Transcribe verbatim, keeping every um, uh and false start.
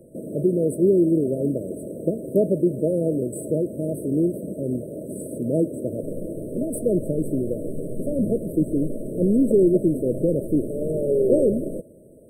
I think that's really, really rainbows. That proper big barn with straight past the roof and white stuff. And that's what I'm chasing about. If I'm hot fishing, I'm usually looking for a better fish. And